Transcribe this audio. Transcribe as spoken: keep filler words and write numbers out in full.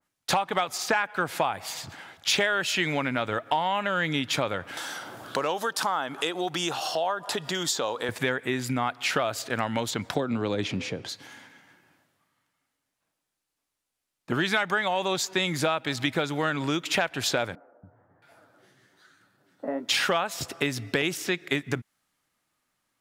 Talk about sacrifice, cherishing one another, honoring each other. But over time, it will be hard to do so if there is not trust in our most important relationships. The reason I bring all those things up is because we're in Luke chapter seven. And trust is basic. It, the